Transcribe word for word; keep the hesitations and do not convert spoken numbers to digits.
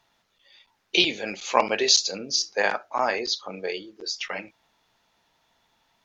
Even from a distance their eyes convey the strength.